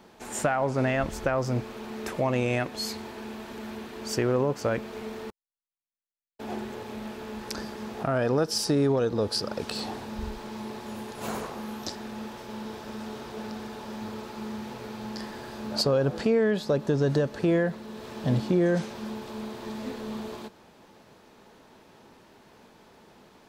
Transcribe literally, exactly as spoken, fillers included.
thousand amps, one thousand twenty amps. See what it looks like. All right, let's see what it looks like. So it appears like there's a dip here and here.